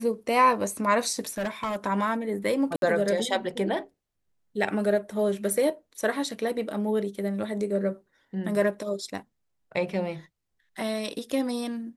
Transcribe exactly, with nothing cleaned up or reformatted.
وبتاع، بس معرفش بصراحة طعمها عامل ازاي، ما ممكن جربتيهاش تجربيها. قبل كده؟ لا ما جربتهاش، بس هي بصراحة شكلها بيبقى مغري كده ان الواحد يجربها. ما امم. جربتهاش لا. اي كمان. آه ايه كمان؟